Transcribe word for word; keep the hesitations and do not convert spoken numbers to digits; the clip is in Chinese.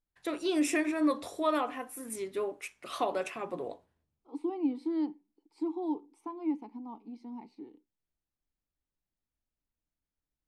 就硬生生的拖到他自己就好的差不多。呃所以你是之后三个月才看到医生，还是